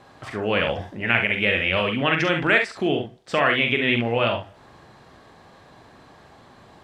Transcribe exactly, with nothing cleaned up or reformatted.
off your oil. And you're not going to get any. Oh, you want to join BRICS? Cool. Sorry, you ain't getting any more oil.